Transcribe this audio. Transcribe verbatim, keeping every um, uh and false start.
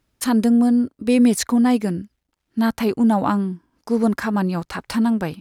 सानदोंमोन बे मेचखौ नायगोन, नाथाय उनाव आं गुबुन खामानियाव थाबथानांबाय।